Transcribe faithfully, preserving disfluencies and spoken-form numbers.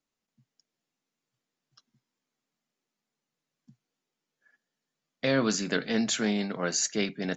Air was either entering or escaping at